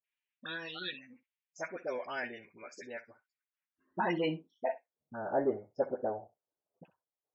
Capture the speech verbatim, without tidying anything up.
Ayun. Siapa tahu alim maksudnya apa? Alim. Uh, alim. Siapa tahu?